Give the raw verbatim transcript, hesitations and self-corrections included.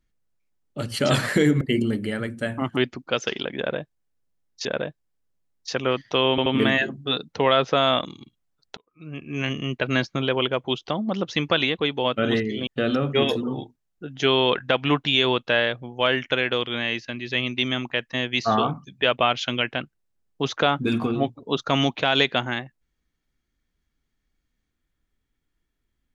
अच्छा। चलो। ठीक लग गया लगता है। हाँ, अभी तुक्का सही लग जा रहा है, जा रहा है। चलो तो मैं बिल्कुल। अब थोड़ा सा इंटरनेशनल लेवल का पूछता हूँ, मतलब सिंपल ही है, कोई बहुत अरे मुश्किल नहीं। चलो पूछ लो। जो जो डब्ल्यू टी ए होता है, वर्ल्ड ट्रेड ऑर्गेनाइजेशन, जिसे हिंदी में हम कहते हैं विश्व हाँ व्यापार संगठन, उसका बिल्कुल। मुख्य उसका मुख्यालय कहाँ है?